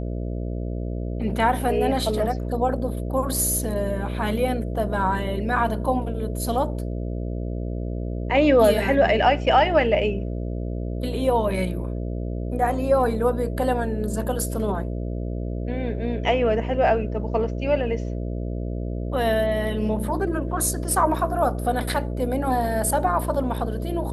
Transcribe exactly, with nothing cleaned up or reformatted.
انت عارفة ان انا وخلصت. اشتركت برضو في كورس آه، حاليا تبع المعهد القومي للاتصالات. ايوه ده حلو، يعني الاي تي اي ولا ايه؟ الاي اي، ايوه. ده الاي اي اللي هو بيتكلم عن الذكاء الاصطناعي. امم ايوه ده حلو قوي. طب وخلصتيه ولا لسه؟ آه، المفروض ان الكورس تسع محاضرات، فانا خدت منها سبعة، فاضل محاضرتين